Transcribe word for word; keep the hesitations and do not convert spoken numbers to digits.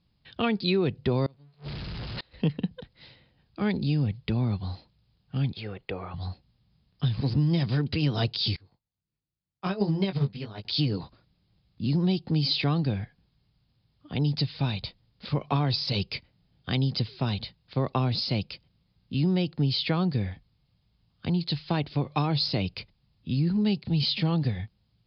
Aren't you adorable? Aren't you adorable? Aren't you adorable? I will never be like you. I will never be like you. You make me stronger. I need to fight for our sake. I need to fight for our sake. You make me stronger. I need to fight for our sake. You make me stronger.